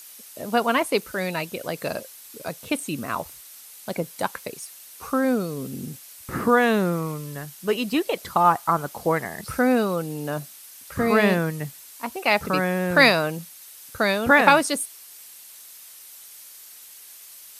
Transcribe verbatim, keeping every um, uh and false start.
but when I say prune, I get like a, a kissy mouth, like a duck face. Prune. Prune. But you do get taught on the corners. Prune. Prune. Prune. I think I have prune. to do prune. Prune. Prune. If I was just